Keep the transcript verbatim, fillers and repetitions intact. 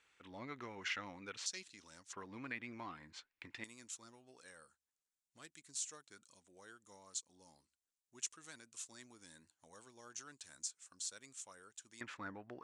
It long ago shown that a safety lamp for illuminating mines containing inflammable air might be constructed of wire gauze alone, which prevented the flame within, however large or intense, from setting fire to the inflammable